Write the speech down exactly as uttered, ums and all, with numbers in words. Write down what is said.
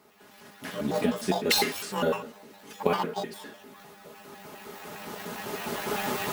And you can see that it's uh, quite a bit.